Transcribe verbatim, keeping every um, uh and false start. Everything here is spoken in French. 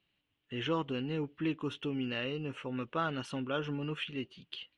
Les genres de Neoplecostominae ne forment pas un assemblage monophylétique.